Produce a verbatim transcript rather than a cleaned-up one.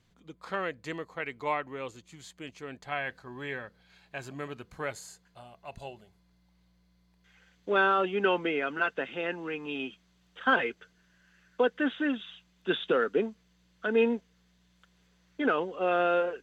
the current Democratic guardrails that you've spent your entire career as a member of the press uh, upholding? Well, you know me. I'm not the hand-wringy type, but this is disturbing. I mean, you know, uh,